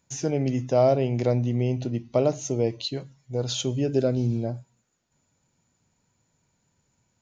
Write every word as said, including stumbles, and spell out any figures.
Stazione militare ingrandimento di Palazzo Vecchio verso via della Ninna.